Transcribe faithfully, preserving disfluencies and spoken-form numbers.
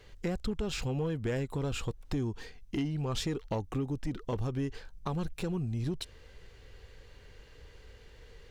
এতটা সময় ব্যয় করা সত্ত্বেও এই মাসের অগ্রগতির অভাবে আমার কেমন নিরুৎ